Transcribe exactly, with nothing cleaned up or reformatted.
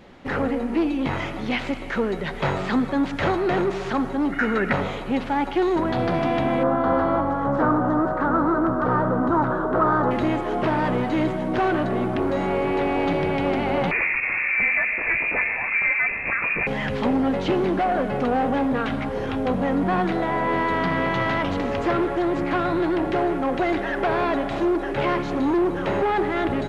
Could it be? Yes, it could. Something's coming, something good. If I can wait, something's coming. I don't know what it is, but it is gonna be great. Phone will jingle, door will knock, open the latch. Something's coming, don't know when, but it's soon. Catch the moon, one-handed.